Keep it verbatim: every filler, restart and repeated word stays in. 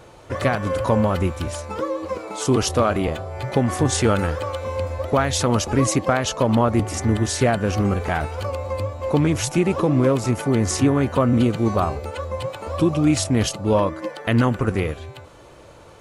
Mercado de commodities. Sua história. Como funciona? Quais são as principais commodities negociadas no mercado? Como investir e como eles influenciam a economia global? Tudo isso neste blog, a não perder.